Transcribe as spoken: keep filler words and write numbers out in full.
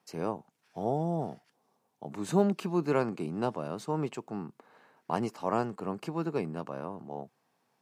제요. 어, 어, 무소음 키보드라는 게 있나 봐요. 소음이 조금 많이 덜한 그런 키보드가 있나 봐요. 뭐